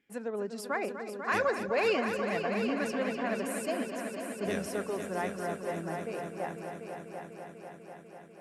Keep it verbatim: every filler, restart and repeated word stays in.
of the religious right. I was way into him. I mean, he was really kind of a saint within the circles that I grew up in my faith. Yeah.